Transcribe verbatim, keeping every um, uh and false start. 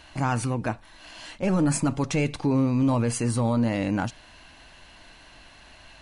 razloga. Evo nas na početku nove sezone. Naš